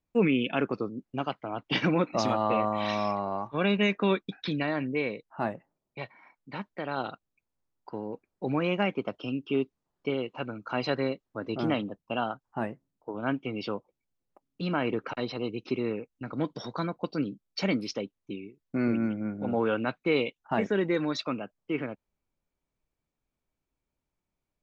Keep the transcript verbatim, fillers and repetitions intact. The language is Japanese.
興味あることなかったなって思ってしまって、ああ、それでこう一気に悩んで、はい。いや、だったら、こう、思い描いてた研究って多分会社ではできないんだったら、はい。こう、なんて言うんでしょう。今いる会社でできる、なんかもっと他のことにチャレンジしたいっていうふうに思うようになって、で、それで申し込んだっていうふうな